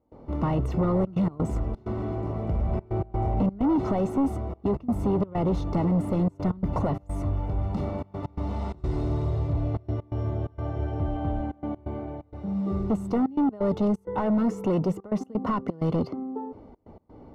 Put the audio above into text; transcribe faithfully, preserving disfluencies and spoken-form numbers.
by its rolling hills. In many places, you can see the reddish Devon sandstone cliffs. The Estonian villages are mostly dispersely populated.